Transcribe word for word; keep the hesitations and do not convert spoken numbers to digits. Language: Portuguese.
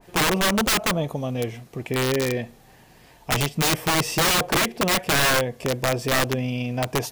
vai mudar também com o manejo, porque a gente não influencia o cripto, né, que é, que é baseado em, na textura